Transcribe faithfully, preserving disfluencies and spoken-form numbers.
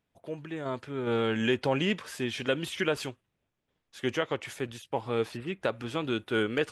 Pour combler un peu euh, les temps libres, c'est je fais de la musculation. Parce que tu vois, quand tu fais du sport euh, physique, t'as besoin de te mettre